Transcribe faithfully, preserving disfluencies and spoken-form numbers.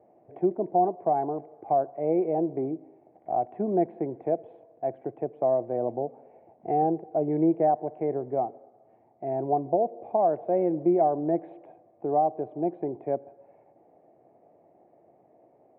Two-component primer, part A and B, uh, two mixing tips, extra tips are available, and a unique applicator gun. And when both parts A and B are mixed throughout this mixing tip,